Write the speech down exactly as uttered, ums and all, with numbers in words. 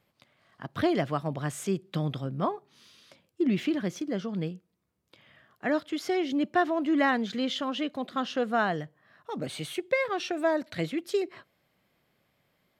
Après l'avoir embrassé tendrement, il lui fit le récit de la journée. « Alors tu sais, je n'ai pas vendu l'âne, je l'ai échangé contre un cheval. »« Oh ben c'est super un cheval, très utile. »